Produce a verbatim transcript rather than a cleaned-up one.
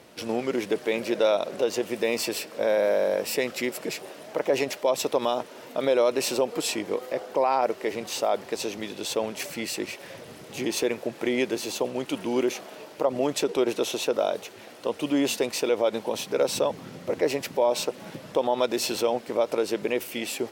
Os números dependem da, das evidências é, científicas para que a gente possa tomar a melhor decisão possível. É claro que a gente sabe que essas medidas são difíceis de serem cumpridas e são muito duras para muitos setores da sociedade. Então tudo isso tem que ser levado em consideração para que a gente possa tomar uma decisão que vai trazer benefício